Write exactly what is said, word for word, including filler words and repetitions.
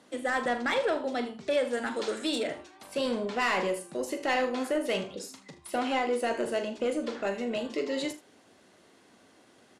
Realizada mais alguma limpeza na rodovia? Sim, várias. Vou citar alguns exemplos. São realizadas a limpeza do pavimento e dos